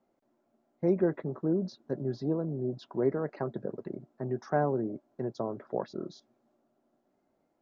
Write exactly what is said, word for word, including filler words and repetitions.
Hager concludes that New Zealand needs greater accountability and neutrality in its armed forces.